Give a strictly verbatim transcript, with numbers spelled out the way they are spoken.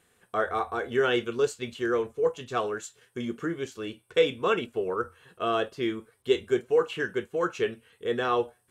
Are, are, you're not even listening to your own fortune tellers who you previously paid money for uh, to get good fortune, good fortune, and now